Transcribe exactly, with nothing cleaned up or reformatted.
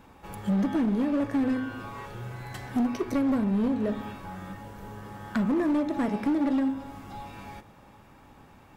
എന്ത് ഭംഗിയാ അവളെ കാണാൻ. എനിക്ക് ഇത്രയും ഭംഗിയില്ല. അവൻ നന്നായിട്ട് വരയ്ക്കുന്നുണ്ടല്ലോ.